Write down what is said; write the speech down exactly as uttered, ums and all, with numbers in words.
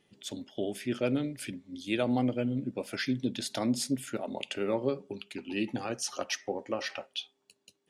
Zum Profirennen finden Jedermannrennen über verschiedene Distanzen für Amateure und Gelegenheitsradsportler statt.